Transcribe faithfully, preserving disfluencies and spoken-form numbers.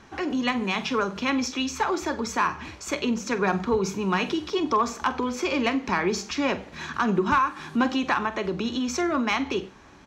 ang ilang natural chemistry sa usag-usa sa Instagram post ni Mikey Quintos atul sa ilang Paris trip. Ang duha makita matagabi sa romantic